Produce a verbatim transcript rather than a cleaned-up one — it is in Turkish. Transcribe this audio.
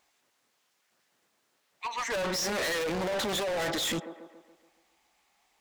Olur ya bizim e, Murat Hoca vardı çünkü.